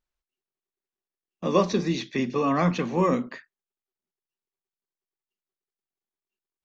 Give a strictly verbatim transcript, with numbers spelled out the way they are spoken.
A lot of these people are out of work.